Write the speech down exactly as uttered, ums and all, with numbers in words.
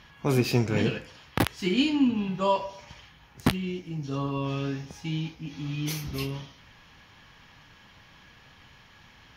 così si intende. Si indo, si indo, si indo.